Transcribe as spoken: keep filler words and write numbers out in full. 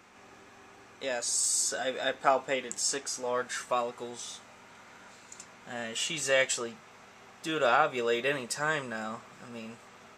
Yes, I, I palpated six large follicles. Uh, she's actually due to ovulate any time now. I mean,